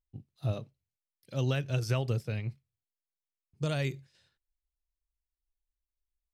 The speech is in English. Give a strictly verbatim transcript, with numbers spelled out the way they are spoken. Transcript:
uh, a, Le- a Zelda thing. But I,